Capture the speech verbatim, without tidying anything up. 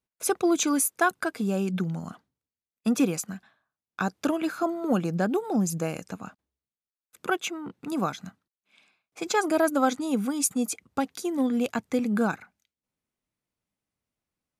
Все получилось так, как я и думала. Интересно, а троллиха Молли додумалась до этого? Впрочем, неважно. Сейчас гораздо важнее выяснить, покинул ли отель Гар.